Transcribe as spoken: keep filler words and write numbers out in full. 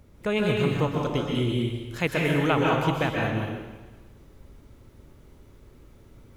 ก็ยังเห็นทำตัวปกติดีใครจะไปรู้ล่ะว่าเราคิดแบบนั้น